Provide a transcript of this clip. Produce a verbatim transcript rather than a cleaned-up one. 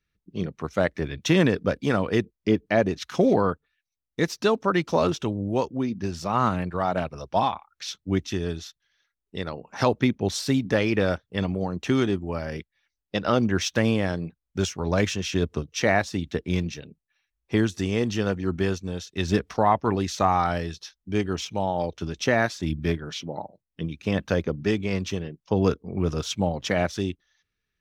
you know, perfect it and tune it, but you know, it, it, at its core, it's still pretty close to what we designed right out of the box, which is, you know, help people see data in a more intuitive way and understand this relationship of chassis to engine. Here's the engine of your business. Is it properly sized, big or small, to the chassis, big or small? And you can't take a big engine and pull it with a small chassis.